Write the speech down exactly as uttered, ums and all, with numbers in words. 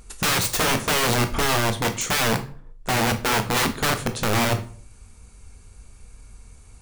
first ten thousand pounds with Trent, that would be a great comfort to her.